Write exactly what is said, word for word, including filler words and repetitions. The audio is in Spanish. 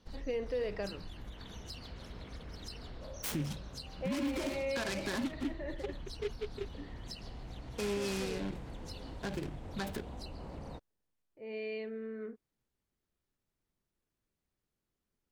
Accidente de carro. Sí. Eh... Correcto. eh, ok, vas tú. Eh...